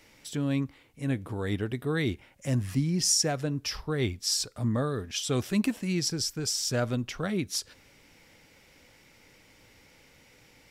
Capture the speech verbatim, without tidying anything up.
doing in a greater degree. And these seven traits emerge. So think of these as the seven traits.